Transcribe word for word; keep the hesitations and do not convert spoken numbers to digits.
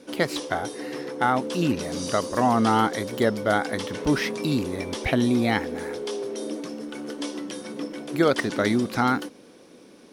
كسبة أو إيلم دبرانا تجبا تبوش إيلم بليانا جوت لطيوتا